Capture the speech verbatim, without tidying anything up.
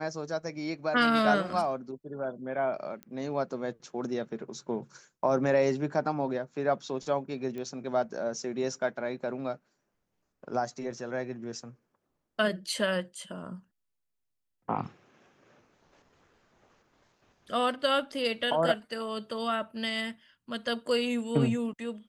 मैं सोचा था कि एक बार में निकालूंगा हाँ और दूसरी बार मेरा अ, नहीं हुआ तो मैं छोड़ दिया फिर उसको। और मेरा एज भी खत्म हो गया। फिर अब सोच रहा हूँ कि ग्रेजुएशन के बाद सीडीएस का ट्राई करूंगा। लास्ट ईयर चल रहा है ग्रेजुएशन। अच्छा अच्छा। हाँ। और तो आप थिएटर और करते हो तो आपने मतलब कोई वो हम्म, यूट्यूब